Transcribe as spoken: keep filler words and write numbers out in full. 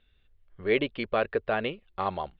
வேடிக்கை பார்க்கத்தானே ஆமாம்.